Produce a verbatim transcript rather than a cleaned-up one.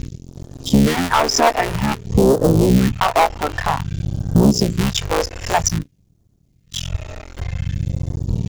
He ran outside and helped pull a woman out of her car, most of which was flattened.